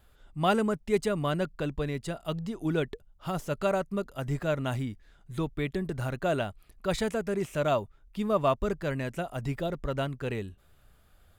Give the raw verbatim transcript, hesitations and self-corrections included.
मालमत्तेच्या मानक कल्पनेच्या अगदी उलट हा सकारात्मक अधिकार नाही जो पेटंटधारकाला कशाचा तरी सराव किंवा वापर करण्याचा अधिकार प्रदान करेल.